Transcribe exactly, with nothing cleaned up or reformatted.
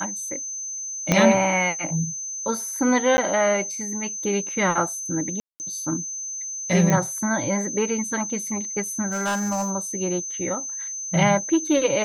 maalesef. Yani Ee, O sınırı e, çizmek gerekiyor aslında, biliyor musun? evet. Biraz sınır, bir insanın kesinlikle sınırlarının olması gerekiyor. Hı hı. Ee, peki